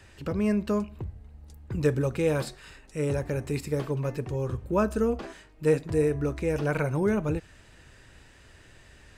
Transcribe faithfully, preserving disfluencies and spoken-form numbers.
equipamiento, desbloqueas eh, la característica de combate por cuatro, desbloqueas las ranuras, ¿vale?